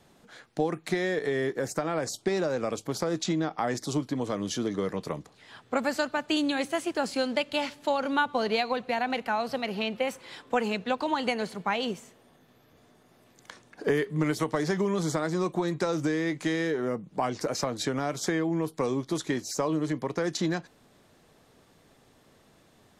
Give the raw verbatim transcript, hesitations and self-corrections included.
porque eh, están a la espera de la respuesta de China a estos últimos anuncios del gobierno Trump. Profesor Patiño, ¿esta situación de qué forma podría golpear a mercados emergentes, por ejemplo, como el de nuestro país? Eh, en nuestro país algunos están haciendo cuentas de que eh, al sancionarse unos productos que Estados Unidos importa de China,